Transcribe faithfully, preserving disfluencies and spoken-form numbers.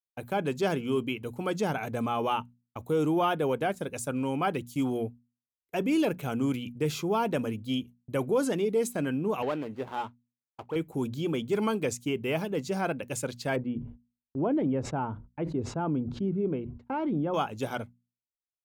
iyaka da jihar Yobe da kuma jihar Adamawa akwai ruwa da wadatar ƙasar noma da kiwo. Ƙabilar Kanuri da Shuwa da Margi da Goza ne dai sanannu a wannan jiha. Akwai kogi mai girman gaske da ya haɗa jihar da ƙasar Chadi. Wannan ya sa ake samun kifi mai tarin yawa a jihar.